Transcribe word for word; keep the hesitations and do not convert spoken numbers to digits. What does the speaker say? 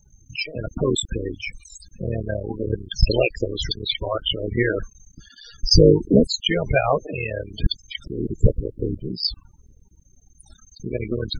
and a post page. And uh, we'll go ahead and select those from this box right here. So let's jump out and create a couple of pages. So we're going to go into